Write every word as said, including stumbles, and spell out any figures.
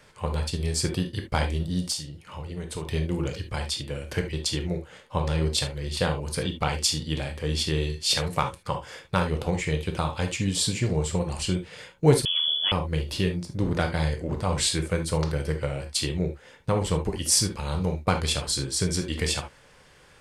好，那今天是第一百零一集，好，因为昨天录了一百集的特别节目，好，那又讲了一下我这一百集以来的一些想法，好，那有同学就到 I G 私讯我说，老师为什么要每天录大概五到十分钟的这个节目？那为什么不一次把它弄半个小时甚至一个小时？